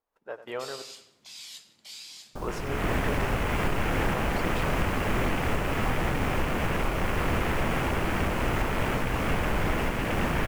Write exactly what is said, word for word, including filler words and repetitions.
that the owner was listening to the conversation.